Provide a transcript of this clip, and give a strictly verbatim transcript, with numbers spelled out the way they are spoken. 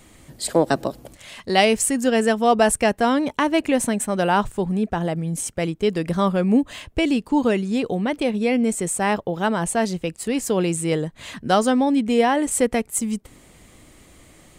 ce qu'on rapporte. La F C du réservoir Basse-Katogne, avec le cinq cents dollars fourni par la municipalité de Grand-Remous, paie les coûts reliés au matériel nécessaire au ramassage effectué sur les îles. Dans un monde idéal, cette activité